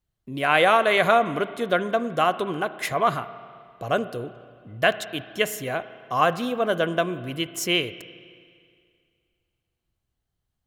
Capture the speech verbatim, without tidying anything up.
न्यायालयः मृत्युदण्डं दातुं न क्षमः, परन्तु डच् इत्यस्य आजीवनदण्डं विदित्सेत्।